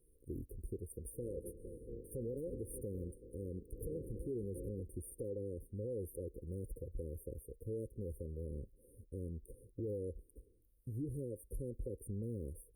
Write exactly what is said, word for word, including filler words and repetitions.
the computers themselves. From what I understand, um, quantum computing is going to start off more as like a math coprocessor. Correct me if I'm wrong. Um, where you have complex math